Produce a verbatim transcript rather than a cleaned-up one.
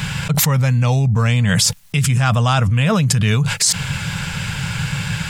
Look for the no-brainers. If you have a lot of mailing to do,